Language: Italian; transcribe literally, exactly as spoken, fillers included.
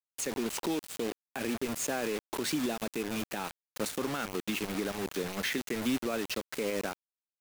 il secolo scorso a ripensare così la maternità, trasformando, dice Michela Murgia, in una scelta individuale ciò che era